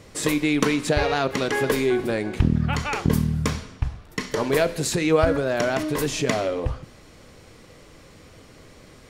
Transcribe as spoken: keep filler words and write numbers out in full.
C D retail outlet for the evening. And we hope to see you over there after the show.